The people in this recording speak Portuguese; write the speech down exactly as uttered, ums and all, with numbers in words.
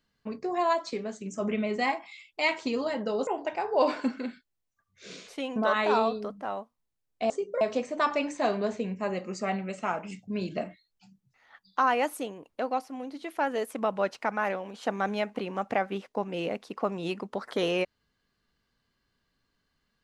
muito relativa, assim. Sobremesa é, é aquilo, é doce, pronto, acabou. Sim, Mas... total, total. É, assim, o que, que você tá pensando, assim, fazer pro seu aniversário de comida? Ah, e assim, eu gosto muito de fazer esse bobó de camarão e chamar minha prima pra vir comer aqui comigo, porque